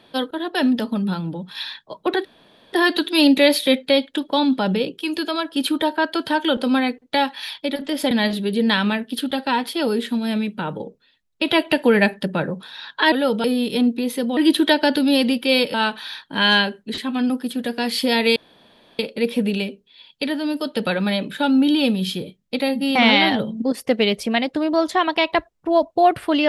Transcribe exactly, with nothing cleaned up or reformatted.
দরকার হবে আমি তখন ভাঙবো। ও- ওটাতে হয়তো তুমি ইন্টারেস্ট রেটটা একটু কম পাবে, কিন্তু তোমার কিছু টাকা তো থাকলো, তোমার একটা এটাতে সেন আসবে যে না আমার কিছু টাকা আছে, ওই সময় আমি পাবো। এটা একটা করে রাখতে পারো। আর হলো বা এই এনপিএস এ বড় কিছু টাকা তুমি এদিকে আহ, আহ, সামান্য কিছু টাকা শেয়ারে রেখে দিলে, এটা তুমি করতে পারো, মানে সব মিলিয়ে মিশিয়ে। এটা কি ভালো হ্যাঁ, লাগলো? বুঝতে পেরেছি। মানে তুমি বলছো আমাকে একটা পোর্টফোলিও